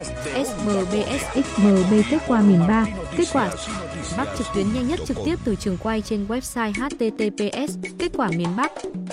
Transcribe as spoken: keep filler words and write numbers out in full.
ét em bê ét ích em bê kết quả miền ba. Kết quả Bắc trực tuyến nhanh nhất trực tiếp từ trường quay trên website h t t p s kết quả miền Bắc.